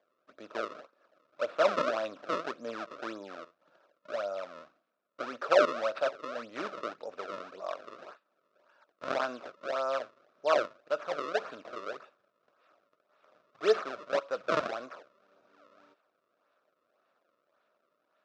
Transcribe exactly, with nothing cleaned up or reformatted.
Because a friend of mine pointed me to um, the recording that's actually on YouTube of the Woman Glasses. And, uh, well, let's have a listen to it. This is what the band